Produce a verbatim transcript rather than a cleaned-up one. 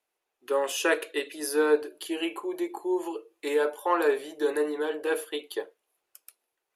Dans chaque épisode, Kirikou découvre et apprend la vie d'un animal d'Afrique.